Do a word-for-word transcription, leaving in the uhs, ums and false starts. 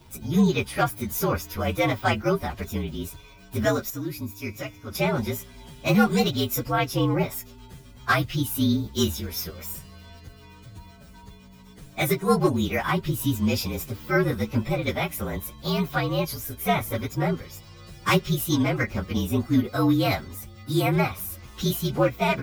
You need a trusted source to identify growth opportunities, develop solutions to your technical challenges, and help mitigate supply chain risk. I P C is your source. As a global leader, I P C's mission is to further the competitive excellence and financial success of its members. I P C member companies include O E Ms, E M S, P C board fabricators,